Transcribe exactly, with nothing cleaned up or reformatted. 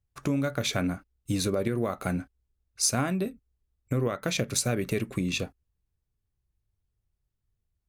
kutunga akashana izooba ryo rwakana. Sande n'orwakashatu saabiti erikwija.